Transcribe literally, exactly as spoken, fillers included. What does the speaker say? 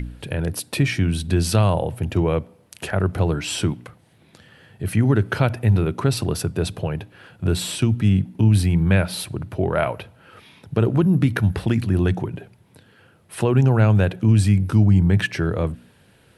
and its tissues dissolve into a caterpillar soup. If you were to cut into the chrysalis at this point, the soupy, oozy mess would pour out. But it wouldn't be completely liquid. Floating around that oozy, gooey mixture of